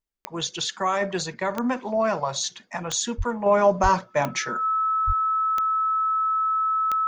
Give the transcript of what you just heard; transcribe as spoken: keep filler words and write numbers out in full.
was described as a government loyalist and a super-loyal backbencher.